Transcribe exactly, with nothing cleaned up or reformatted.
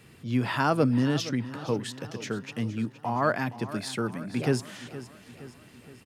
you have a ministry post at the church and you are actively serving, because